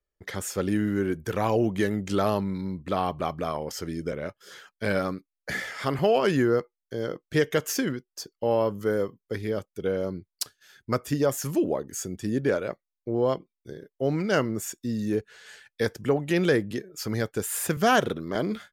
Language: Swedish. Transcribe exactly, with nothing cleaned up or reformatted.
Kasvalur, Draugen, Glam, bla bla bla och så vidare. Eh, han har ju eh, pekats ut av, eh, vad heter det, Mattias Våg sen tidigare. Och eh, omnämns i ett blogginlägg som heter Svärmen.